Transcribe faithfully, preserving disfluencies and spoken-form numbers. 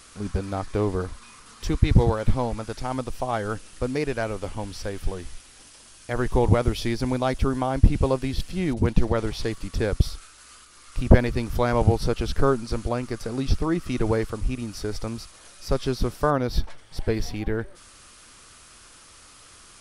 we've been knocked over. Two people were at home at the time of the fire, but made it out of the home safely. Every cold weather season, we like to remind people of these few winter weather safety tips. Keep anything flammable, such as curtains and blankets, at least three feet away from heating systems, such as a furnace, space heater,